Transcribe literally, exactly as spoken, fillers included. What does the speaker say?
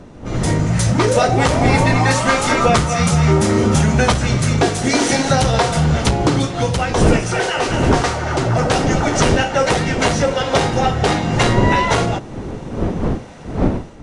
Fuck with me, then this Ricky Butty. Unity, peace and love. Good go fight straight enough. I'll rock you with your not the rock you with your mama pop.